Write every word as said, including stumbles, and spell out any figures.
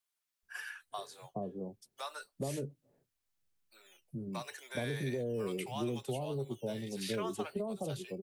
맞아. 맞아. 나는, 나는, 음, 음, 나는 근데, 나는 근데, 물론 좋아하는 물론 것도 좋아하는 것도 좋아하는데, 좋아하는 것도 이제 싫어하는 사람이 싫어하는 있거든, 사람이 사실. 있거든?